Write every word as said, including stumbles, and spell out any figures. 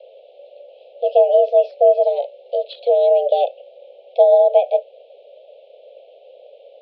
you can easily squeeze it out each time and get the little bit that